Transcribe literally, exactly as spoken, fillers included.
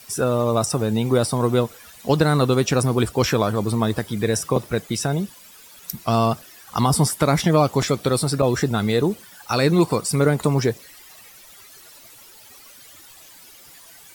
Vaso Weddingu. Ja som robil od rána do večera, sme boli v košelách, lebo sme mali taký dress code predpísaný. Uh, a mal som strašne veľa košel, ktoré som si dal ušiť na mieru, ale jednoducho smerujem k tomu, že